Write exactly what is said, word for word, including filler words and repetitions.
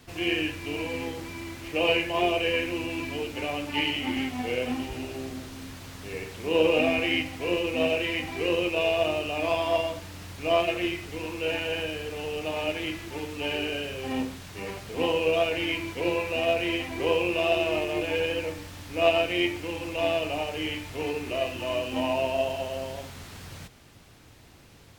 Și tu, cel mare unul grandii per tu, e tulari, tulari, tulala, lari, tulero, lari, tulero, e tulari, tulari, tulalero, lari, tulalari, tulalala.